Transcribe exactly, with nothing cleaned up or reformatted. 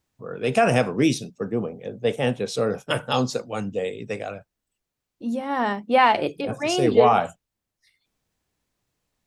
They got to have a reason for doing it. They can't just sort of announce it one day. They got to. Yeah, yeah. It, it ranges. Say why.